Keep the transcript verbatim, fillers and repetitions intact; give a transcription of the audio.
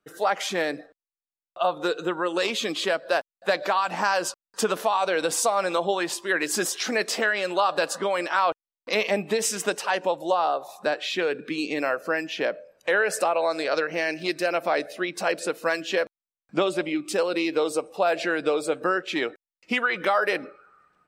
reflection of the, the relationship that, that God has to the Father, the Son, and the Holy Spirit. It's this Trinitarian love that's going out. And, and this is the type of love that should be in our friendship. Aristotle, on the other hand, he identified three types of friendship: those of utility, those of pleasure, those of virtue. He regarded